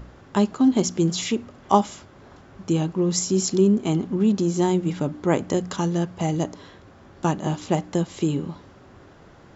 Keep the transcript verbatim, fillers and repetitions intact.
icon has been stripped of their glossy lines and redesigned with A brighter colour palette but A flatter feel